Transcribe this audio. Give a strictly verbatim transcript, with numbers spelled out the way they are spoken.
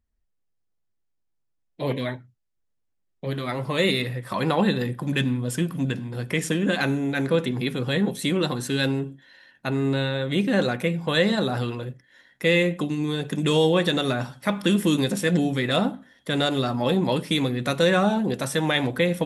Ôi đồ ăn, ôi đồ ăn Huế thì khỏi nói thì là cung đình và xứ cung đình rồi. Cái xứ đó anh anh có tìm hiểu về Huế một xíu, là hồi xưa anh anh ờ, biết á, là cái Huế á là thường là cái cung ờ, kinh đô á, cho nên là khắp tứ phương người ta sẽ bu về đó. Cho nên là mỗi mỗi khi mà người ta tới đó, người ta sẽ mang một cái